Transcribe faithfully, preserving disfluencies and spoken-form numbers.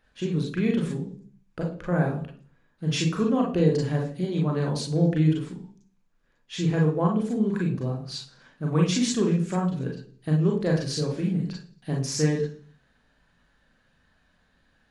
She was beautiful, but proud, and she could not bear to have anyone else more beautiful. She had a wonderful looking-glass, and when she stood in front of it and looked at herself in it and said,